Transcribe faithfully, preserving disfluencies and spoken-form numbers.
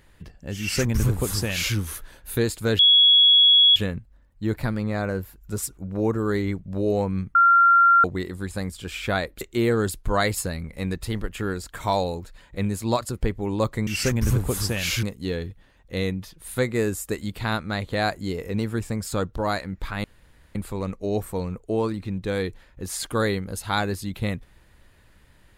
as you sing into the quicksand. First vision, you're coming out of this watery, warm where everything's just shaped. The air is bracing and the temperature is cold, and there's lots of people looking, you sing into the quicksand at you, and figures that you can't make out yet, and everything's so bright and painful and awful, and all you can do is scream as hard as you can.